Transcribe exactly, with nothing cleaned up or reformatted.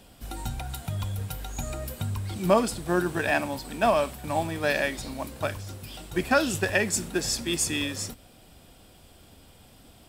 Most vertebrate animals we know of can only lay eggs in one place. Because the eggs of this species